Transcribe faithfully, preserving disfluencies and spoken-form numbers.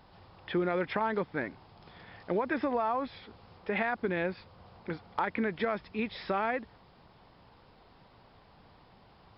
to another triangle thing. And what this allows to happen is, is I can adjust each side